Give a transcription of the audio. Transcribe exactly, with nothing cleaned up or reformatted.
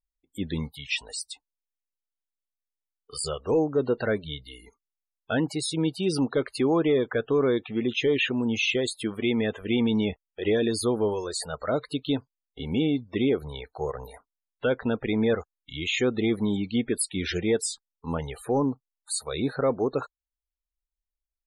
идентичность. Задолго до трагедии. Антисемитизм как теория, которая к величайшему несчастью время от времени реализовывалась на практике, имеет древние корни. Так, например, еще древнеегипетский жрец Манифон в своих работах